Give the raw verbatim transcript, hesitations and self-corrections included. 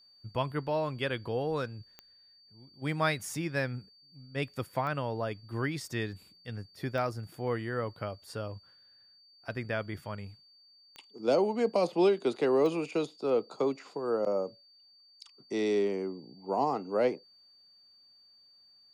bunker ball and get a goal, and we might see them make the final like Greece did in the two thousand four Euro Cup. So I think that would be funny. That would be a possibility because Queiroz was just a coach for uh, Iran, right?